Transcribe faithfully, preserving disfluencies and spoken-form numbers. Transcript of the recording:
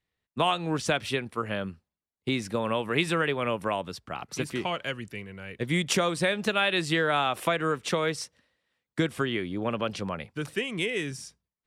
Long reception for him. He's going over. He's already went over all of his props. He's if you, caught everything tonight. If you chose him tonight as your uh, fighter of choice, good for you. You won a bunch of money. The thing is,